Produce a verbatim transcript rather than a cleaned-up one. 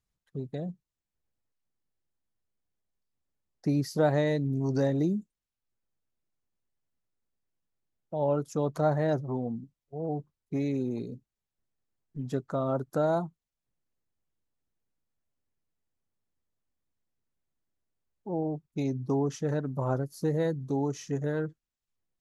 ठीक है। तीसरा है न्यू दिल्ली। और चौथा है रोम। ओके। जकार्ता। ओके, दो शहर भारत से है, दो शहर